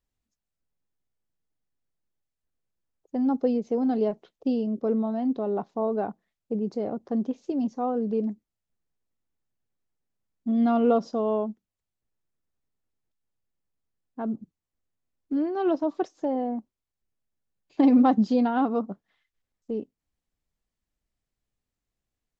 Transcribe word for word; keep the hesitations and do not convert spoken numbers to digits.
Se no poi se uno li ha tutti in quel momento alla foga e dice ho tantissimi soldi, non lo so. Ah, non lo so, forse immaginavo. Sì.